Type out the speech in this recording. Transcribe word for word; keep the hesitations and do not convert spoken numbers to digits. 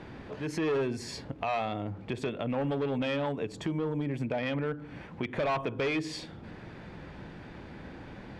This is uh, just a, a normal little nail. It's two millimeters in diameter. We cut off the base.